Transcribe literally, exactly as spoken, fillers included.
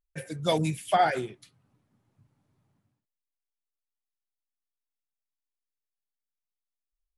to go, he fired.